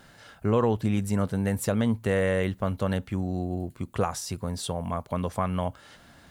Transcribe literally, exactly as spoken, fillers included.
loro utilizzino tendenzialmente il pantone più, più classico, insomma, quando fanno